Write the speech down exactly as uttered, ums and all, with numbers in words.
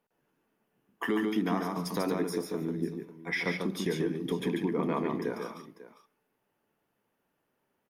Claude Pinard s'installe avec sa famille à Château-Thierry, dont il est gouverneur militaire.